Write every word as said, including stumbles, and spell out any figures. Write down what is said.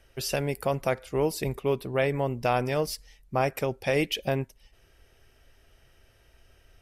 Other semi-contact rules include Raymond Daniels, Michael Page, and